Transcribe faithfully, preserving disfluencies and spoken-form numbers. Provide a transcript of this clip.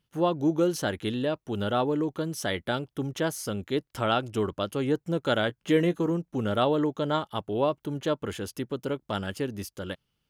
वा गूगल सारकिल्या पुनरावलोकन साइटांक तुमच्या संकेतथळाक जोडपाचो यत्न करात जेणे करून पुनरावलोकनां आपोआप तुमच्या प्रशस्तीपत्रक पानाचेर दिसतले.